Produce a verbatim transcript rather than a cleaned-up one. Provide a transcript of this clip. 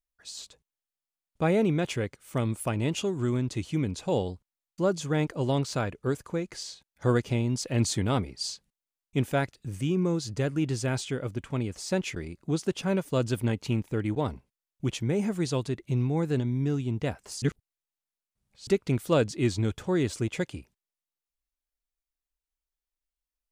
By any metric, from financial ruin to human toll, floods rank alongside earthquakes, hurricanes, and tsunamis. In fact, the most deadly disaster of the twentieth century was the China floods of nineteen thirty-one, which may have resulted in more than a million deaths. Predicting floods is notoriously tricky.